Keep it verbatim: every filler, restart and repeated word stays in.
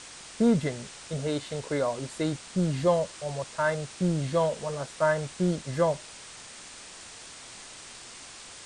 Pigeon in Haitian Creole. You say pigeon one more time, pigeon one last time, pigeon.